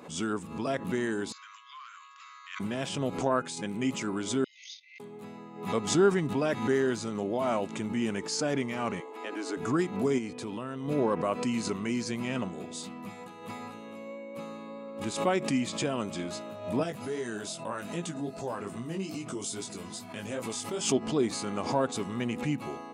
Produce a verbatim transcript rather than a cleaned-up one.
observe black bears in national parks and nature reserves. Observing black bears in the wild can be an exciting outing and is a great way to learn more about these amazing animals. Despite these challenges, black bears are an integral part of many ecosystems and have a special place in the hearts of many people.